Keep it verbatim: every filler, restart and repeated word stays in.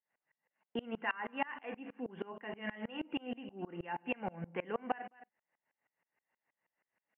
In Italia è diffuso occasionalmente in Liguria, Piemonte, Lombardia.